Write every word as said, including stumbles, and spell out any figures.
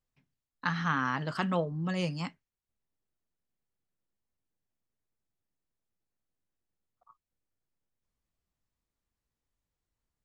อาหารหรือขนมอะไรอย่างเงี้ย